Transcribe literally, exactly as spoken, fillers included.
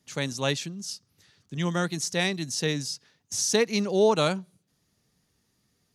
translations. The New American Standard says, set in order